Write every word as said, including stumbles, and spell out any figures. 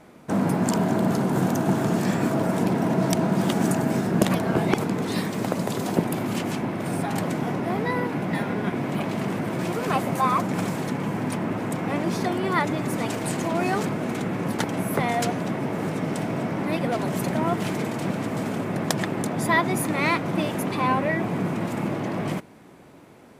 Back. I'm going to show you how to do this makeup tutorial. So, I'm going to get the lipstick off. Just have this matte fix powder.